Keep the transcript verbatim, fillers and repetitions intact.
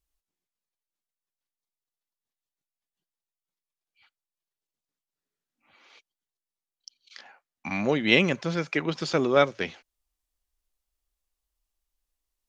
Muy bien, entonces qué gusto saludarte.